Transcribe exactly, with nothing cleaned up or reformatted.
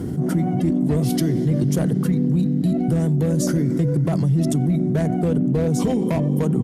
Creek dip rough, nigga try to creep, we eat gun bust. Think about my history, back of the bus. Off for the